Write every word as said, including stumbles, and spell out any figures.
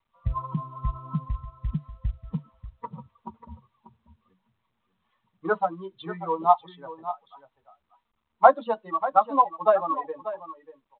皆さんに重要なお知らせがあります。毎年やっています夏のお台場のイベント。